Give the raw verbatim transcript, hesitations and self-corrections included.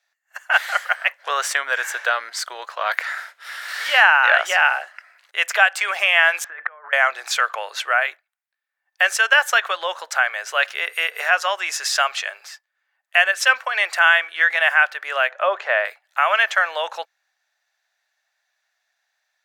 Right. We'll assume that it's a dumb school clock. Yeah, yes. yeah. It's got two hands that go around in circles, right? And so that's like what local time is. Like, it, it has all these assumptions. And at some point in time, you're going to have to be like, okay, I want to turn local